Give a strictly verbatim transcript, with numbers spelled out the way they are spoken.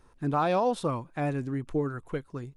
"And I also," added the reporter quickly.